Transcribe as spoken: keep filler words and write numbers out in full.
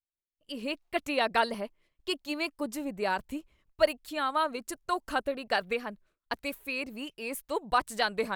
ਇਹ ਘਟੀਆ ਗੱਲ ਹੈ ਕੀ ਕਿਵੇਂ ਕੁੱਝ ਵਿਦਿਆਰਥੀ ਪ੍ਰੀਖਿਆਵਾਂ ਵਿੱਚ ਧੋਖਾਧੜੀ ਕਰਦੇ ਹਨ ਅਤੇ ਫਿਰ ਵੀ ਇਸ ਤੋਂ ਬਚ ਜਾਂਦੇ ਹਨ।